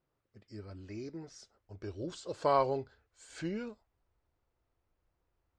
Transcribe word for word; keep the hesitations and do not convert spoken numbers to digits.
mit ihrer Lebens- und Berufserfahrung für